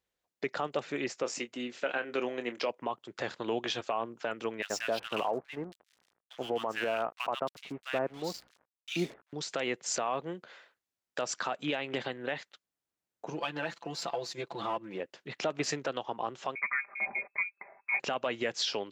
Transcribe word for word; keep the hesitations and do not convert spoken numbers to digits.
bekannt dafür ist, dass sie die Veränderungen im Jobmarkt und technologische Veränderungen ja sehr schnell aufnimmt und wo man sehr adaptiv bleiben muss. Ich muss da jetzt sagen, dass K I eigentlich ein recht, eine recht große Auswirkung haben wird. Ich glaube, wir sind da noch am Anfang. Ich glaube jetzt schon.